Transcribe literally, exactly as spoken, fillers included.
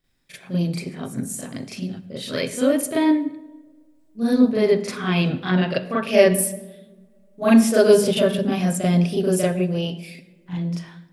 probably in two thousand seventeen officially. So it's been a little bit of time. Um, I've got four kids. One still goes to church with my husband. He goes every week. And